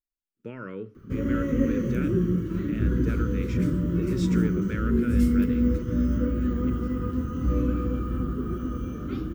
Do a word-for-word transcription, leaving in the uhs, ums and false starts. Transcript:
Borrow, the American Way of Debt, and Debtor Nation, the History of America in Red Ink.